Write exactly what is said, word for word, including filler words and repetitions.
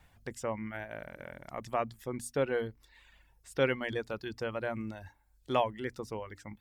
liksom, eh, att vi hade fått större, större möjlighet att utöva den eh, lagligt och så liksom.